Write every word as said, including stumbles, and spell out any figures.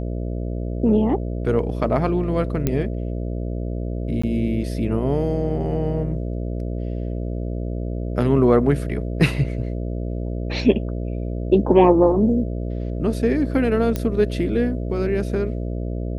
¿Ya? Pero ojalá algún lugar con nieve. Y si no, algún lugar muy frío. ¿Y como dónde? No sé, en general al sur de Chile podría ser.